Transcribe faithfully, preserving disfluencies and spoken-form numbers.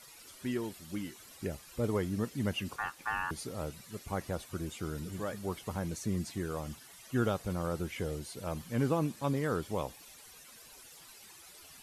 feels weird. Yeah. By the way, you you mentioned Chris, uh, the podcast producer, and he right. works behind the scenes here on Geared Up and our other shows, um, and is on, on the air as well.